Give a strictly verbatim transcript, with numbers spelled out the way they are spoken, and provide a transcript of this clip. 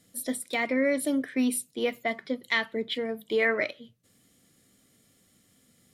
The scatterers increased the effective aperture of the array.